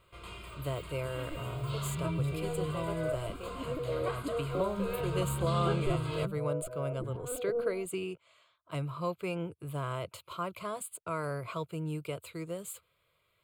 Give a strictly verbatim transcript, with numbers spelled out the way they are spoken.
that they're um, stuck with kids at home that have never had to be home for this long, and everyone's going a little stir-crazy. I'm hoping that podcasts are helping you get through this.